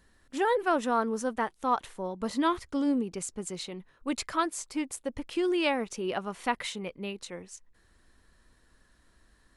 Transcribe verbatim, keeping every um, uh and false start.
Jean Valjean was of that thoughtful but not gloomy disposition which constitutes the peculiarity of affectionate natures.